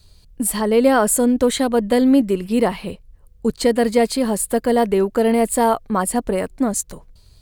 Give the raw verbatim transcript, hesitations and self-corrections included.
झालेल्या असंतोषाबद्दल मी दिलगीर आहे. उच्च दर्जाची हस्तकला देऊ करण्याचा माझा प्रयत्न असतो.